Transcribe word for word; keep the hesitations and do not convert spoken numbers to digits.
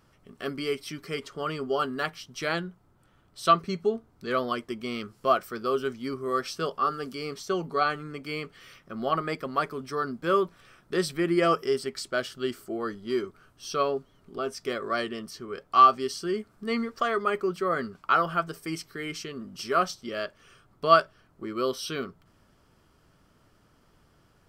In N B A two K twenty-one Next Gen, some people, they don't like the game. But for those of you who are still on the game, still grinding the game, and want to make a Michael Jordan build, this video is especially for you. So let's get right into it. Obviously, name your player Michael Jordan. I don't have the face creation just yet, but we will soon.